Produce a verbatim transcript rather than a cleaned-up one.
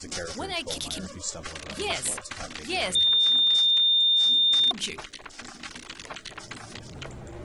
When I kick him, yes, yes. You.